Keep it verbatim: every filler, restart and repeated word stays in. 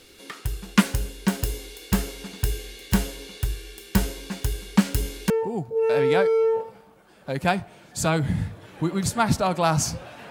Oh, there we go. Okay, so we, we've smashed our glass